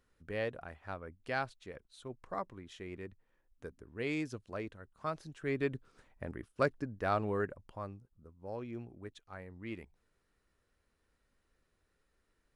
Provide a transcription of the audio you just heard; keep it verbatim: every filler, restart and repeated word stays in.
bed I have a gas jet so properly shaded that the rays of light are concentrated and reflected downward upon the volume which I am reading.